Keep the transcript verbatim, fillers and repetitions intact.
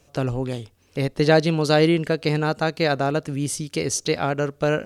معطل ہو گئی۔ احتجاجی مظاہرین کا کہنا تھا کہ عدالت وی سی کے اسٹے آرڈر پر